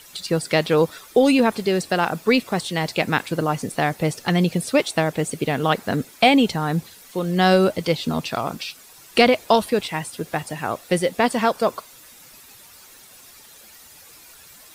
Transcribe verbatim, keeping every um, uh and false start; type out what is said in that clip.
to your schedule. All you have to do is fill out a brief questionnaire to get matched with a licensed therapist, and then you can switch therapists if you don't like them anytime for no additional charge. Get it off your chest with BetterHelp. Visit betterhelp dot com.